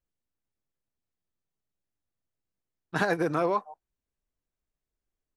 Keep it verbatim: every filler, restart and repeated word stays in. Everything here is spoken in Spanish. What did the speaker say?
De nuevo.